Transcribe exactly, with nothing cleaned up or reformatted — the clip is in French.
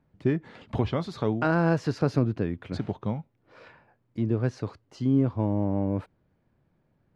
Le prochain, ce sera où? Ah, ce sera sans doute à Uccle. C'est pour quand? Il devrait sortir en